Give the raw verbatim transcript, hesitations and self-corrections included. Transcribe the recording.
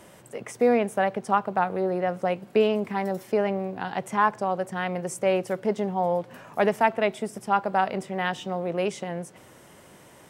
experience that I could talk about, really, of like being kind of feeling uh, attacked all the time in the States or pigeonholed, or the fact that I choose to talk about international relations.